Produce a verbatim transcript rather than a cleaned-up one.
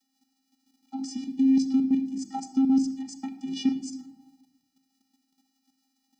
Foxy appears to meet his customers' expectations.